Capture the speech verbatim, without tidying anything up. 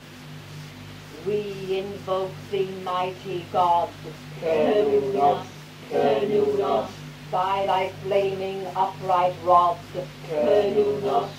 We invoke thee, mighty God, Cernunnos, Cernunnos, by thy flaming upright rod, Cernunnos,